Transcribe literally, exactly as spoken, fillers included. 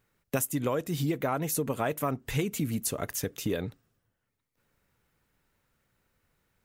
dass die Leute hier gar nicht so bereit waren, Pay-T V zu akzeptieren.